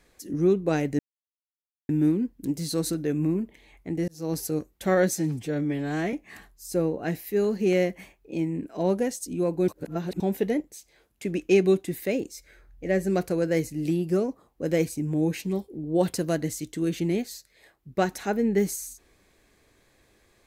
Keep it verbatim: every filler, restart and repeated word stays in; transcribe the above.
ruled by the moon. This is also the moon, and this is also Taurus and Gemini. So I feel here in August you are going to have confidence to be able to face. It doesn't matter whether it's legal, whether it's emotional, whatever the situation is, but having this